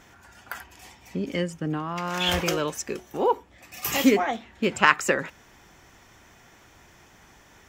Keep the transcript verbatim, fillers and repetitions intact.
He is the naughty little Scoop. Oh, that's he, why. He attacks her.